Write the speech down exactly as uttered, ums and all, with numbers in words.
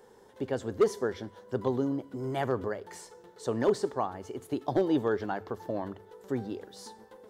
Because with this version, the balloon never breaks. So no surprise, it's the only version I've performed for years.